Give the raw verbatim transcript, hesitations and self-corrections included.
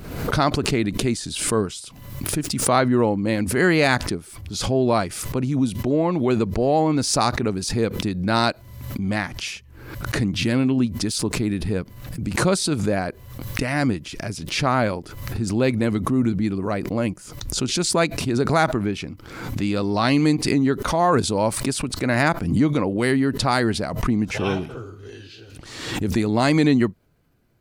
complicated cases first. fifty-five-year-old man, very active his whole life, but he was born where the ball in the socket of his hip did not match. A congenitally dislocated hip. And because of that damage as a child, his leg never grew to be to the right length. So it's just like, here's a clapper vision. The alignment in your car is off. Guess what's going to happen? You're going to wear your tires out prematurely. If the alignment in your